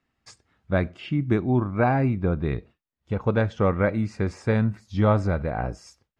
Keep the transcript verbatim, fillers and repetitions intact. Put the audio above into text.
و کی به او رأی داده که خودش را رئیس صنف جا زده است؟